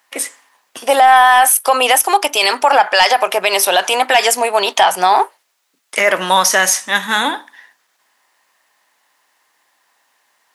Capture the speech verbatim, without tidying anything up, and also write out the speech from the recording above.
De las comidas como que tienen por la playa, porque Venezuela tiene playas muy bonitas, ¿no? Hermosas, ajá.